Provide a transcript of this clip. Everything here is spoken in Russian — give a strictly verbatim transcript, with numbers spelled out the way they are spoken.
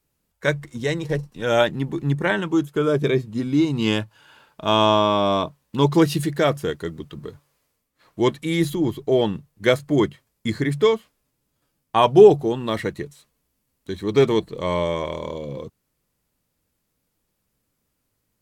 Как я не хот а, не б неправильно будет сказать разделение, а, но классификация как будто бы. Вот Иисус, Он Господь и Христос, а Бог, Он наш Отец. То есть вот это вот... А...